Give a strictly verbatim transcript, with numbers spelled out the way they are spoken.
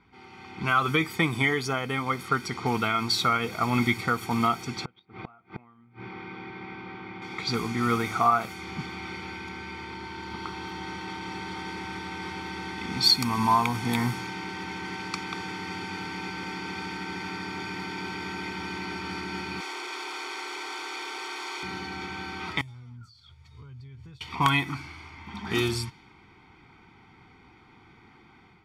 Now the big thing here is that I didn't wait for it to cool down, so I, I want to be careful not to touch the platform because it will be really hot. You see my model here. And what I do at this point is